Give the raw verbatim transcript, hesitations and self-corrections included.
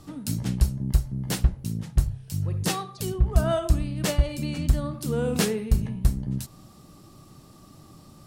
Well, don't you worry, baby, don't worry.